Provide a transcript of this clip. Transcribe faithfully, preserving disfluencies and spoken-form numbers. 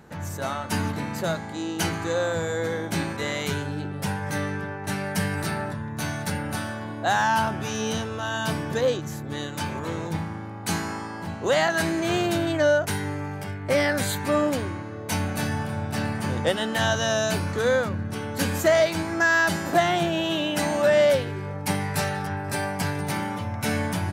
Some Kentucky Derby day. I'll be in my basement room with a needle and a spoon and another girl to take my pain away.